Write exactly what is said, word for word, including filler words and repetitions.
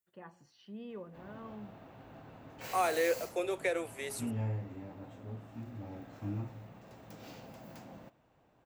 quer assistir ou não? Olha, quando eu quero ver se...